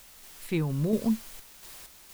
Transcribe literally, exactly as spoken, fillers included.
Feromon